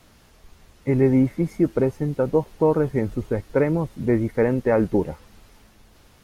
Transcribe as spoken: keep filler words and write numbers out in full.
El edificio presenta dos torres en sus extremos de diferente altura.